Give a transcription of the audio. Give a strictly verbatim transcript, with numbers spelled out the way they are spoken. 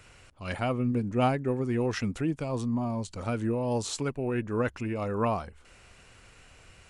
I haven't been dragged over the ocean three thousand miles to have you all slip away directly I arrive.